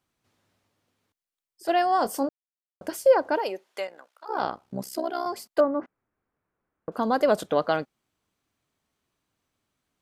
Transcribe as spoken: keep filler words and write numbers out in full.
それはその私やから言ってんのか、もうその人のかまではちょっとわからん。